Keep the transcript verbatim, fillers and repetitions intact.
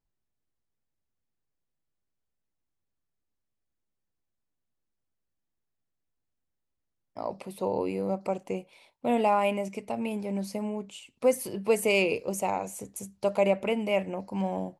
No, pues obvio, aparte, bueno, la vaina es que también yo no sé mucho, pues, pues, eh, o sea, se- se tocaría aprender, ¿no? Como